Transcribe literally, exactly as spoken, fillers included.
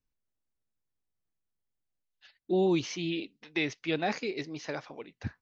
Uy, sí, de espionaje es mi saga favorita.